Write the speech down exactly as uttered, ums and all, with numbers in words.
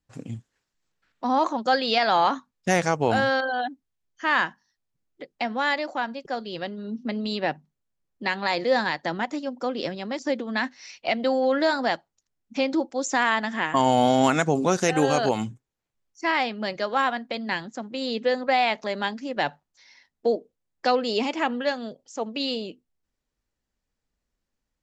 อ๋อของเกาหลีอะเหรอใช่ครับผเออมค่ะแอมว่าด้วยความที่เกาหลีมันมันมีแบบหนังหลายเรื่องอะแต่มัธยมเกาหลีแอมยังไม่เคยดูนะแอมดูเรื่องแบบเทนทูปูซานะคะอ๋ออันนั้นผมก็เคเออยดูครับผมใช่เหมือนกับว่ามันเป็นหนังซอมบี้เรื่องแรกเลยมั้งที่แบบปลุกเกาหลีให้ทำเรื่องซอมบี้